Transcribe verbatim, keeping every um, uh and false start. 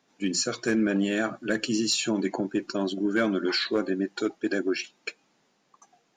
D'une certaine manière, l'acquisition des compétences gouverne le choix des méthodes pédagogiques.